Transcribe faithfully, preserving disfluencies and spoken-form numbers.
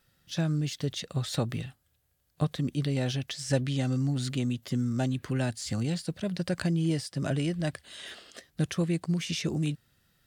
Trzeba myśleć o sobie, o tym, ile ja rzeczy zabijam mózgiem i tym manipulacją. Ja jest to prawda taka nie jestem, ale jednak no, człowiek musi się umieć